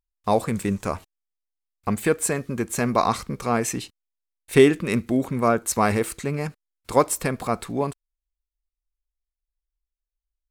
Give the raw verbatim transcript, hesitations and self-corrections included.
auch im Winter. Am vierzehnten Dezember achtunddreißig fehlten in Buchenwald zwei Häftlinge, trotz Temperaturen